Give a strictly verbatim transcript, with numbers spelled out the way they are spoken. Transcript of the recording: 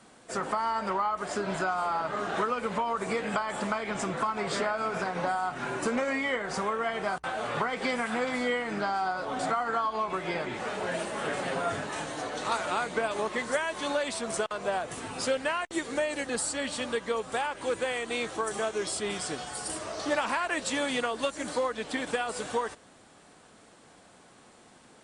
Are fine. The Robertsons, uh, we're looking forward to getting back to making some funny shows, and uh, it's a new year, so we're ready to break in a new year and uh, start it all over again. I, I bet. Well, congratulations on that. So now you've made a decision to go back with A and E for another season. You know, how did you, you know, looking forward to two thousand fourteen?